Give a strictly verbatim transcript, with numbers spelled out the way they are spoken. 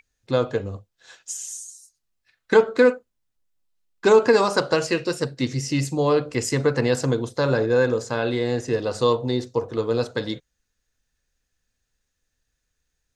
Claro que no. S- Creo, creo, creo que debo aceptar cierto escepticismo que siempre tenía. Se me gusta la idea de los aliens y de las ovnis porque lo veo en las películas.